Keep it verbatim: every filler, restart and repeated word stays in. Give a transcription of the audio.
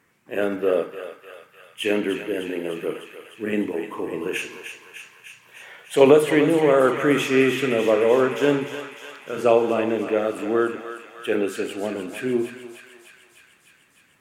and the gender bending of the Rainbow Coalition. So let's renew our appreciation of our origin as outlined in God's Word, Genesis one and two.